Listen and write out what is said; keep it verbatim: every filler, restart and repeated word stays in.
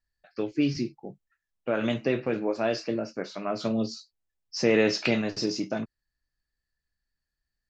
contacto físico. Realmente, pues vos sabes que las personas somos seres que necesitan